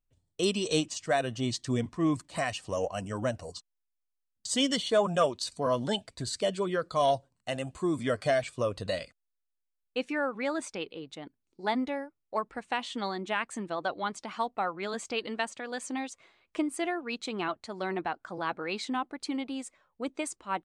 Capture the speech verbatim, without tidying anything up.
eighty-eight Strategies to Improve Cash Flow on Your Rentals. See the show notes for a link to schedule your call and improve your cash flow today. If you're a real estate agent, lender, or professional in Jacksonville that wants to help our real estate investor listeners, consider reaching out to learn about collaboration opportunities with this podcast.